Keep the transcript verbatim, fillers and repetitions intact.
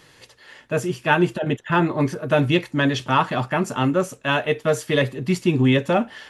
dass ich gar nicht damit kann und dann wirkt meine Sprache auch ganz anders, äh, etwas vielleicht distinguierter.